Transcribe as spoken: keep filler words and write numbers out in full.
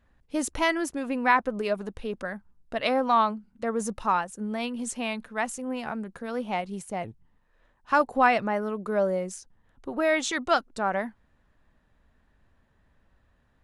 His pen was moving rapidly over the paper, but ere long there was a pause, and laying his hand caressingly on the curly head, he said, "How quiet my little girl is! But where is your book, daughter?"